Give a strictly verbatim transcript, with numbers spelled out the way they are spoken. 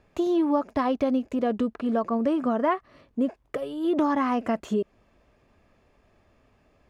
ती युवक टाइटानिकतिर डुब्की लगाउँदै गर्दा निकै डराएका थिए।